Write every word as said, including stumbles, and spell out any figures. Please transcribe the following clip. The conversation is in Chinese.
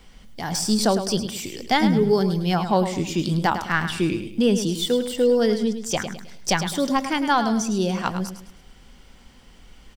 呃吸收进去了。但如果你没有后续去引导他去练习输出，或者去讲讲述他看到的东西也好，